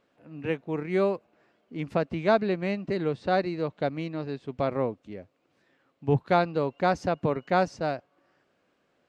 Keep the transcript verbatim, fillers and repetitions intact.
recurrió infatigablemente los áridos caminos de su parroquia, buscando casa por casa